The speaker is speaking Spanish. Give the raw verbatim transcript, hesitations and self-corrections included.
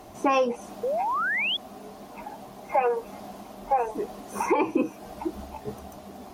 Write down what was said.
Seis. Seis. Seis. Seis.